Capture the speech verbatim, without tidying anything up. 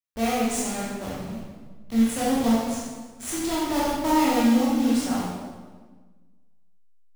very sad looking, and so that sit down by the fire and warm yourself.